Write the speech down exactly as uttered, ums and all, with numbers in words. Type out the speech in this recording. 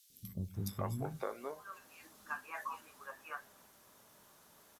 Intentando. Transportando. Cambiar configuración.